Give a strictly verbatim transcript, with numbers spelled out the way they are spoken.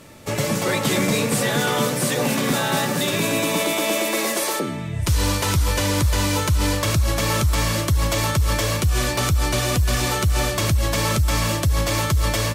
breaking me down to my knees.